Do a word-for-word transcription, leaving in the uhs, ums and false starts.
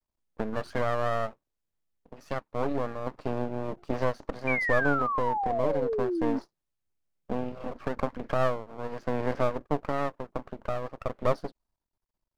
pues no se daba ese apoyo, ¿no? Que quizás presencial uno puede tener, entonces eh, fue complicado, en esa, en esa época fue complicado sacar clases.